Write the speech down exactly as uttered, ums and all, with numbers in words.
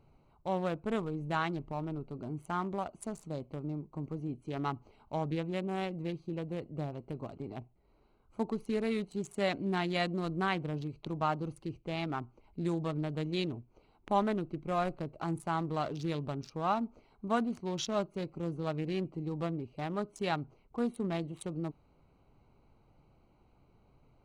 Ovo je prvo izdanje pomenutog ansambla sa svetovnim kompozicijama. Objavljeno je dve hiljade devete. godine. Fokusirajući se na jednu od najdražih trubadurskih tema, ljubav na daljinu, pomenuti projekat ansambla Gilles Banchois vodi slušaoce kroz lavirint ljubavnih emocija koji su međusobno